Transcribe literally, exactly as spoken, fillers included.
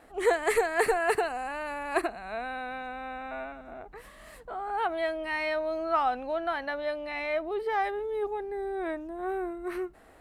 ทำยังไงมึงสอนกูหน่อยทำยังไงผู้ชายไม่มีคนอื่น